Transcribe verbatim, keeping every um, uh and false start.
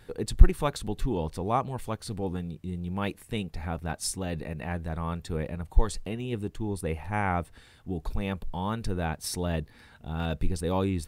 It's a pretty flexible tool. It's a lot more flexible than, than you might think to have that sled and add that onto it. And of course, any of the tools they have will clamp onto that sled uh, because they all use